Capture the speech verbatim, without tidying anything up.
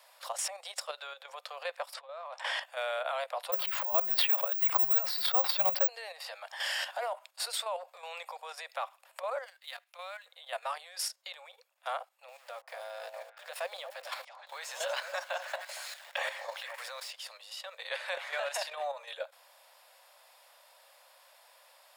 Ce sera cinq titres de, de votre répertoire, euh, un répertoire qu'il faudra bien sûr découvrir ce soir sur l'antenne de N F M. Alors, ce soir, on est composé par Paul, il y a Paul, il y a Marius et Louis, hein, donc, donc euh, toute la famille en fait. Oui, c'est ça. Donc les cousins aussi qui sont musiciens, mais, mais euh, sinon on est là.